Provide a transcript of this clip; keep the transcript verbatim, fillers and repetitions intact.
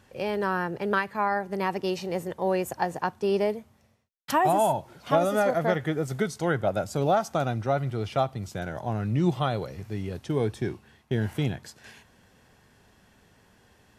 In um, in my car, the navigation isn't always as updated. How does oh, this, how well, does this I've got a good, that's a good story about that. So last night I'm driving to the shopping center on a new highway, the uh, two oh two here in Phoenix.